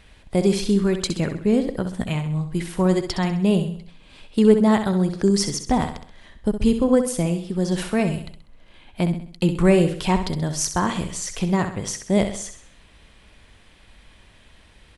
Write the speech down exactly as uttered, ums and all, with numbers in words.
that if he were to get rid of the animal before the time named, he would not only lose his bet, but people would say he was afraid. And a brave captain of Spahis cannot risk this.